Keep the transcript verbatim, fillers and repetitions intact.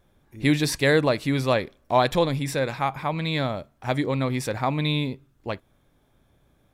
He was just scared. Like, he was like, oh, I told him, he said, how, how many, uh, have you, oh no, he said, how many, like,